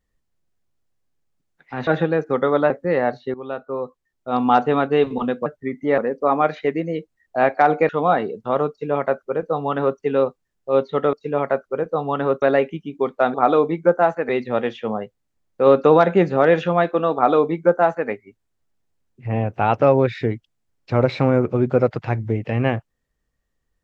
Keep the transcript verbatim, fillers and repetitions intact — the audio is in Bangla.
আসলে ছোটবেলাতে আর সেগুলা তো আহ, মাঝে মাঝে মনে পড়ে, স্মৃতি আছে তো আমার সেদিনই। আহ, কালকের সময় ঝড় হচ্ছিল হঠাৎ করে, তো মনে হচ্ছিল ও ছোট ছিল হঠাৎ করে, তো মনে হতো বেলায় কি কি করতাম, ভালো অভিজ্ঞতা আছে রে এই ঝড়ের সময়। তো তোমার কি ঝড়ের সময় কোনো ভালো অভিজ্ঞতা আছে নাকি? হ্যাঁ, তা তো অবশ্যই। ঝড়ের সময় অভিজ্ঞতা তো থাকবেই, তাই না?